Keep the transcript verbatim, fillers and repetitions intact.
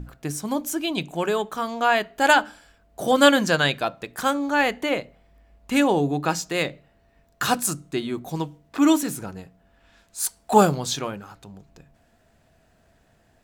でその次にこれを考えたらこうなるんじゃないかって考えて手を動かして勝つっていうこのプロセスがねすっごい面白いなと思って。